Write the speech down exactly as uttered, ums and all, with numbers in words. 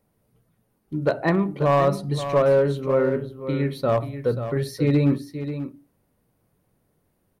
The M-class destroyers were repeats of the preceding